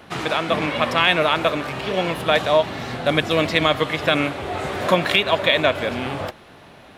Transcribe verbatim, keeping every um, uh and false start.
mit anderen Parteien oder anderen Regierungen vielleicht auch, damit so ein Thema wirklich dann konkret auch geändert wird.